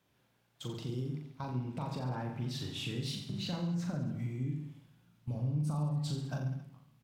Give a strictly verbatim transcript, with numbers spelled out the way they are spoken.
主题和大家来彼此学习，相称于蒙召之恩。